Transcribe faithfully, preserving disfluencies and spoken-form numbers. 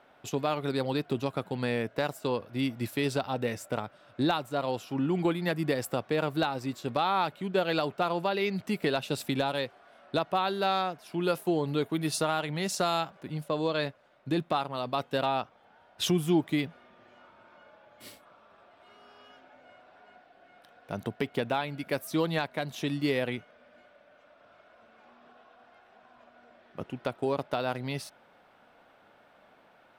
Sovaro, che l'abbiamo detto, gioca come terzo di difesa a destra. Lazzaro sul lungolinea di destra per Vlasic, va a chiudere Lautaro Valenti che lascia sfilare la palla sul fondo e quindi sarà rimessa in favore del Parma. La batterà Suzuki. Tanto Pecchia dà indicazioni a Cancellieri. Battuta corta, la rimessa